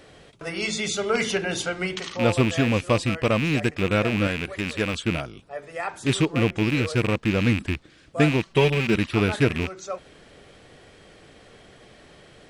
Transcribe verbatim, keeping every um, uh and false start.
La solución más fácil para mí es declarar una emergencia nacional. Eso lo podría hacer rápidamente. Tengo todo el derecho de hacerlo.